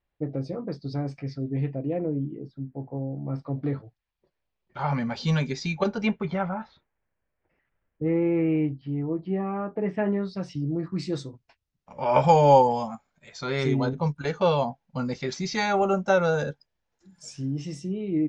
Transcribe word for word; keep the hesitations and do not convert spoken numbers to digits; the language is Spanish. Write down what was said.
alimentación, pues tú sabes que soy vegetariano y es un poco más complejo. Ah, me imagino que sí. ¿Cuánto tiempo ya vas? Eh, llevo ya tres años así muy juicioso. Oh, eso es igual Sí, complejo. Un ejercicio de voluntad, brother. sí, sí, sí.